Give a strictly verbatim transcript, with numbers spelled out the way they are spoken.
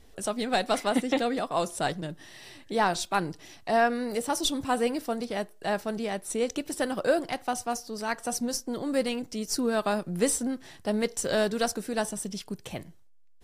Ist auf jeden Fall etwas, was dich, glaube ich, auch auszeichnet. Ja, spannend. Ähm, jetzt hast du schon ein paar Dinge von, dich, äh, von dir erzählt. Gibt es denn noch irgendetwas, was du sagst, das müssten unbedingt die Zuhörer wissen, damit äh, du das Gefühl hast, dass sie dich gut kennen?